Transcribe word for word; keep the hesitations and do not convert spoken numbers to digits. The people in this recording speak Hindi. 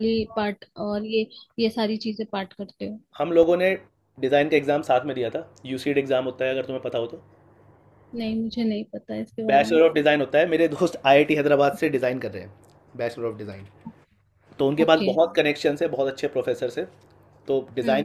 पार्ट और ये ये सारी चीजें पार्ट करते हो? हम लोगों ने डिज़ाइन का एग्ज़ाम साथ में दिया था। यूसीड एग्ज़ाम होता है, अगर तुम्हें पता हो तो। नहीं, मुझे नहीं पता इसके बारे में। बैचलर ऑफ डिज़ाइन होता है। मेरे दोस्त आईआईटी हैदराबाद से डिज़ाइन कर रहे हैं, बैचलर ऑफ डिज़ाइन। तो उनके पास ओके। बहुत कनेक्शन है, बहुत अच्छे प्रोफेसर से। तो डिज़ाइन हम्म।